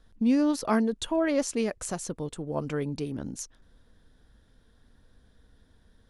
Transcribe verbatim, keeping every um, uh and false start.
Mules are notoriously accessible to wandering demons.